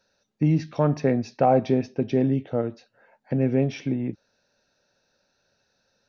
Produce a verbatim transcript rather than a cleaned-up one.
These contents digest the jelly coat and eventually